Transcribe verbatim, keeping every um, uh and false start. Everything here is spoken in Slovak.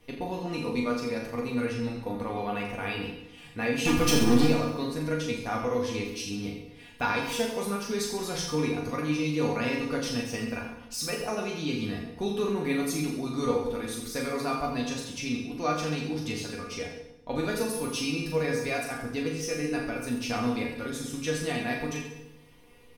nepohodlní obyvatelia tvrdým režimom kontrolovanej krajiny. Najvyšší počet ľudí ale v koncentračných táboroch žije v Číne. Tá ich však označuje skôr za školy a tvrdí, že ide o reedukačné centra. Svet ale vidí jediné, kultúrnu genocídu Ujgurov, ktorí sú v severozápadnej časti Číny utláčaní už desaťročia. Obyvateľstvo Číny tvoria z viac ako deväťdesiatjeden percent Čanovia, ktorí sú súčasne aj najpočet...